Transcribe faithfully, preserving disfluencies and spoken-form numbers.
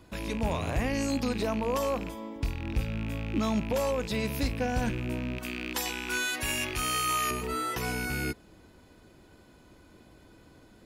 que morrendo de amor não pôde ficar.